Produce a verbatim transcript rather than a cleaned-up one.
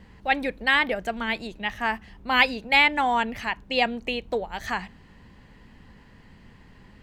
วันหยุดหน้าเดี๋ยวจะมาอีกนะคะมาอีกแน่นอนค่ะเตรียมตีตั๋วค่ะ